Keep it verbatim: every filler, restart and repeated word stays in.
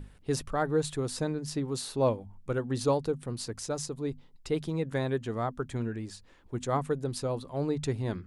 His progress to ascendancy was slow, but it resulted from successively taking advantage of opportunities which offered themselves only to him.